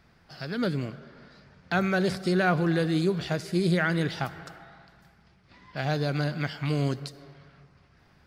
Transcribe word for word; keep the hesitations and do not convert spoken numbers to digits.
هذا مذموم. أما الاختلاف الذي يبحث فيه عن الحق فهذا محمود.